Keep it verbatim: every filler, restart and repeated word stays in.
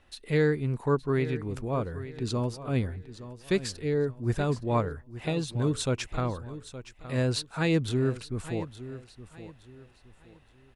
Air incorporated with water dissolves iron. Fixed air without water has no such power, as I observed before.